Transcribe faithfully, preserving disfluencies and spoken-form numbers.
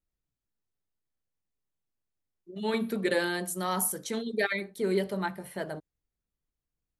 Muito grandes. Nossa, tinha um lugar que eu ia tomar café da manhã.